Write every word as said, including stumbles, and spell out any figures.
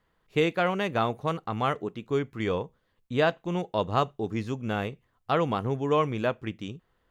সেইকাৰণে গাঁওখন আমাৰ অতিকৈ প্ৰিয়, ইয়াত কোনো অভাৱ-অভিযোগ নাই আৰু মানুহবোৰৰ মিলা-প্ৰীতি